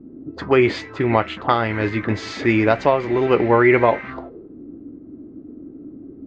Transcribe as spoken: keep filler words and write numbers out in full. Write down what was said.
to waste too much time, as you can see. That's all I was a little bit worried about.